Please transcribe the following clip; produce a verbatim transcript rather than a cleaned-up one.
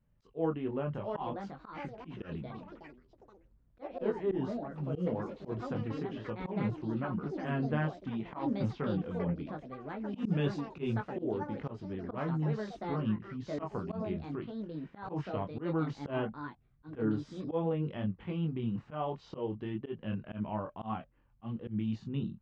or the Atlanta Hawks should keep that evening. There is more for the seventy-sixers opponents to remember, and that's the health concern of Embiid. He missed Game four because of a ligament sprain he suffered in Game three. Coach Doc Rivers said there's swelling and pain being felt, so they did an M R I on Embiid's knee.